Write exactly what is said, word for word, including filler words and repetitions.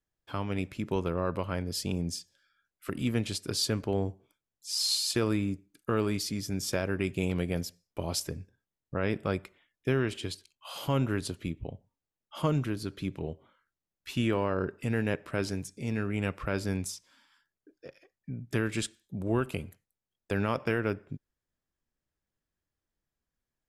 how many people there are behind the scenes for even just a simple, silly early season Saturday game against Boston, right? Like there is just hundreds of people, hundreds of people, P R, internet presence, in-arena presence. They're just working. They're not there to